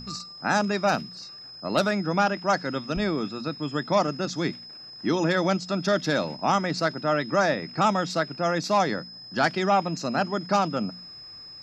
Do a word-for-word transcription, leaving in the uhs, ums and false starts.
And events. A living dramatic record of the news as it was recorded this week. You'll hear Winston Churchill, Army Secretary Gray, Commerce Secretary Sawyer, Jackie Robinson, Edward Condon,